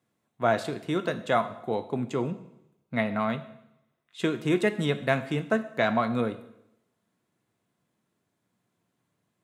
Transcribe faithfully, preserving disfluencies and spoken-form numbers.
và sự thiếu thận trọng của công chúng. Ngài nói, sự thiếu trách nhiệm đang khiến tất cả mọi người